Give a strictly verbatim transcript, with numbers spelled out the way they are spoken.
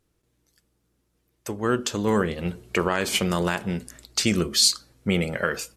The word "tellurian" derives from the Latin "tellus", meaning earth.